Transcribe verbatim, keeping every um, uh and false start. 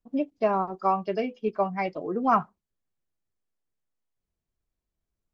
Tốt nhất cho con cho tới khi con hai tuổi đúng không?